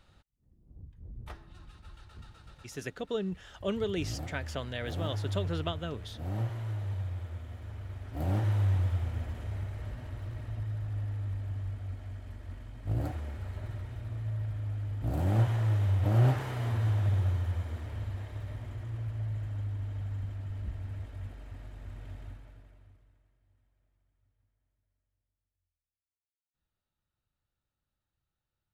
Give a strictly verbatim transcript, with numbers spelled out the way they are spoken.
There's a couple of unreleased tracks on there as well, so talk to us about those.